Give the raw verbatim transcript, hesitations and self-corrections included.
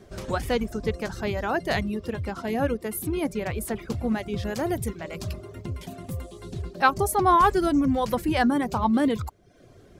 وثالث تلك الخيارات أن يترك خيار تسمية رئيس الحكومة لجلالة الملك. اعتصم عدد من موظفي أمانة عمان